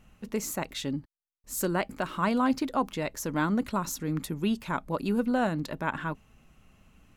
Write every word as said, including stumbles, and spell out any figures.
of this section, select the highlighted objects around the classroom to recap what you have learned about how